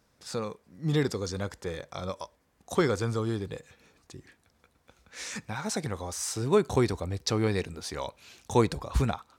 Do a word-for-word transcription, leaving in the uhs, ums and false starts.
その見れるとかじゃなくて、あの鯉が全然泳いでねっていう。長崎の川すごい鯉とかめっちゃ泳いでるんですよ。鯉とかフナ